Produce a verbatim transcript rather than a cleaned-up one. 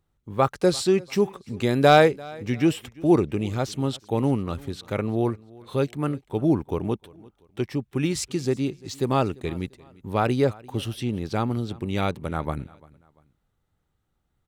وقتس سۭتۍ چھُکھ گینداے جُجُست پوٗرٕ دُنیاہَس منٛز قونوٗن نافذ کرن وول حٲکمن قبوٗل کوٚرمُت تہٕ چھُ پولیس کہِ ذٔریعہٕ استعمال کٔرمٕتۍ واریٛاہ خصوٗصی نظامَن ہٕنٛز بُنیاد بناوان۔